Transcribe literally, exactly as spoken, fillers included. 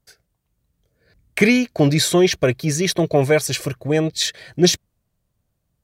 Crie condições para que existam conversas frequentes nas